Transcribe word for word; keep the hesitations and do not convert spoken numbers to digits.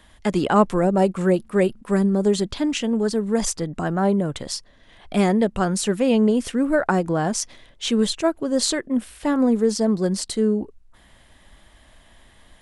At the opera, my great-great-grandmother's attention was arrested by my notice, and upon surveying me through her eyeglass, she was struck with a certain family resemblance to